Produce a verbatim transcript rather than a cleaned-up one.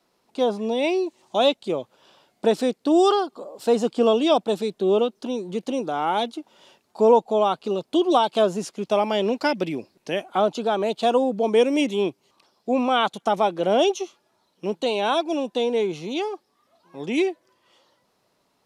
Que nem, olha aqui, ó. Prefeitura fez aquilo ali, ó, prefeitura de Trindade, colocou lá aquilo, tudo lá, aquelas escritas lá, mas nunca abriu. Né? Antigamente era o Bombeiro Mirim. O mato tava grande, não tem água, não tem energia ali.